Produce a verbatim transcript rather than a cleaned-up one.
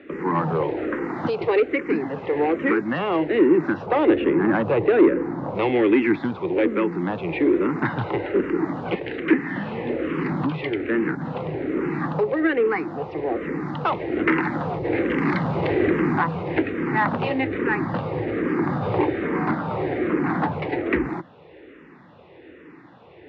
For our girl. T twenty-six E, Mister Walter. But now, hey, it's astonishing. I, I tell you, no more leisure suits with white belts and matching shoes, huh? Who's your vendor? Oh, we're running late, Mister Walter. Oh. Bye. Now, see you next night.